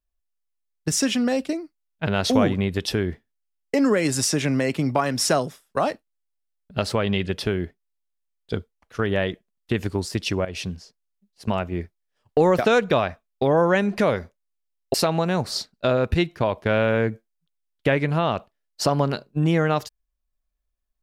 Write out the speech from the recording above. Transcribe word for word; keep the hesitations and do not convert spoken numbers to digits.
decision-making. And that's Ooh. why you need the two. In-Rei's decision-making by himself, right? That's why you need the two to create difficult situations. It's my view. Or a yeah. third guy, or a Remco, or someone else, a Pidcock, a Geoghegan Hart, someone near enough to